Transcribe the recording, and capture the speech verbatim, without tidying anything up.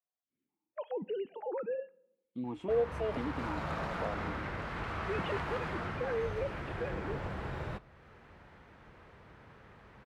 もう小学生で見てない。